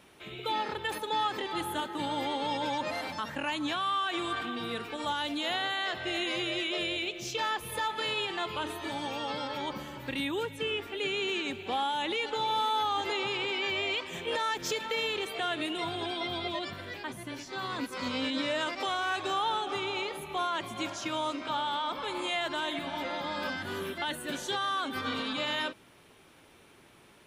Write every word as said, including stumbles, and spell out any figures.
Гордо смотрят в высоту, охраняют мир планеты. Часовые на посту, приутихли полигоны на четыреста минут. А сержантские погоны спать девчонкам не дают. А сержантские